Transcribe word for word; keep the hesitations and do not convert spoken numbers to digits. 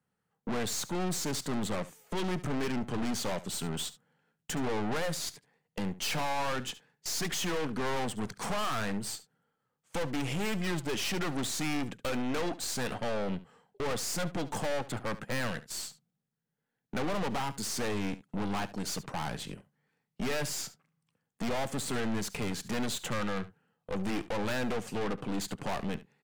where school systems are fully permitting police officers to arrest and charge six-year-old girls with crimes for behaviors that should have received a note sent home or a simple call to her parents. Now, what I'm about to say will likely surprise you. Yes, the officer in this case, Dennis Turner of the Orlando, Florida Police Department,